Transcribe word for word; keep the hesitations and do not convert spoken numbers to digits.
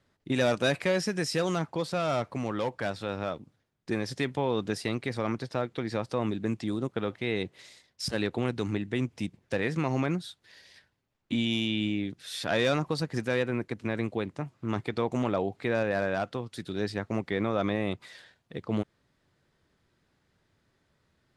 Y la verdad es que a veces decía unas cosas como locas. O sea, en ese tiempo decían que solamente estaba actualizado hasta dos mil veintiuno. Creo que salió como en el dos mil veintitrés más o menos. Y pues, había unas cosas que sí te había tener- que tener en cuenta. Más que todo como la búsqueda de datos. Si tú decías como que no, dame eh, como